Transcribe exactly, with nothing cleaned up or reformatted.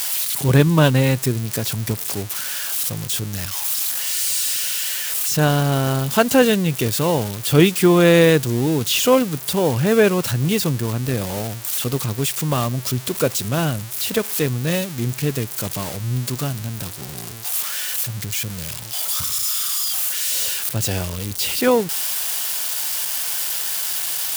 오랜만에 들으니까 정겹고 너무 좋네요. 자, 환타제님께서 저희 교회도 칠월부터 해외로 단기 선교한대요. 저도 가고 싶은 마음은 굴뚝 같지만 체력 때문에 민폐될까봐 엄두가 안 난다고 남겨주셨네요. 맞아요. 이 체력